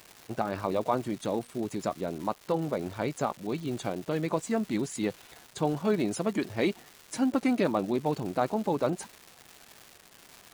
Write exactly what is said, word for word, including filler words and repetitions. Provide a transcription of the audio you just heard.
但校友關注組副召集人麥東榮喺集會現場對美國之音表示，從去年十一月起，親北京嘅文匯報同大公報等